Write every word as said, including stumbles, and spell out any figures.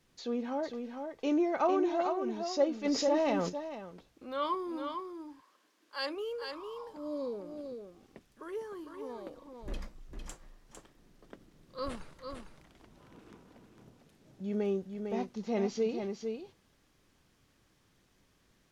Sweetheart, sweetheart, in your own, in your home, own home, safe and safe sound. And sound. No, no. I mean, I mean, home. home. Really, really home. home. Ugh, ugh. You mean, you mean back to Tennessee? Back to Tennessee?